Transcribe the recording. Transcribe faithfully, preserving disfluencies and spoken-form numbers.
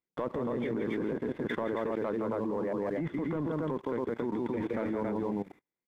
Toate noile se desfășoară spre stadionul Memorial. Discutăm tot spectacolul stadionului.